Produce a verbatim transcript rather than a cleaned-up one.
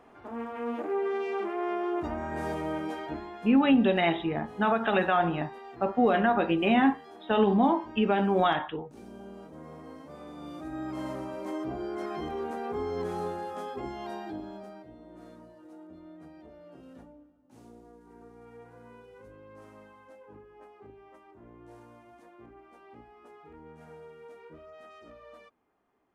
Viu a Indonèsia, Nova Caledònia, Papua Nova Guinea, Salomó i Vanuatu.